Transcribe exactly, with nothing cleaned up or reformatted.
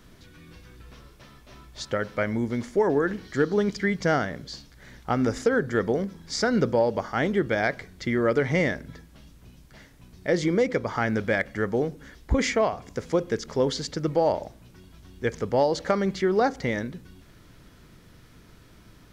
Start by moving forward, dribbling three times. On the third dribble, send the ball behind your back to your other hand. As you make a behind-the-back dribble, push off the foot that's closest to the ball. If the ball is coming to your left hand,